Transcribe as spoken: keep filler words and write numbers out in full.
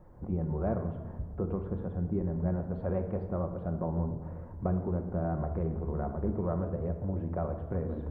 dient moderns, tots els que se sentien amb ganes de saber què estava passant pel món van connectar amb aquell programa. Aquell programa es deia Musical Express.